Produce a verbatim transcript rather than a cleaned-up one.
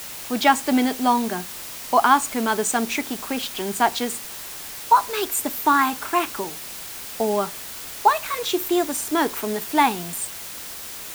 or just a minute longer, or ask her mother some tricky question such as, "What makes the fire crackle?" or "Why can't you feel the smoke from the flames?"